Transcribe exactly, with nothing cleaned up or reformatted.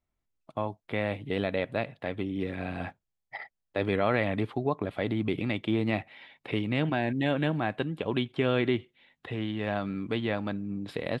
Ok, vậy là đẹp đấy, tại vì à, tại vì rõ ràng là đi Phú Quốc là phải đi biển này kia nha. Thì nếu mà nếu nếu mà tính chỗ đi chơi đi thì à, bây giờ mình sẽ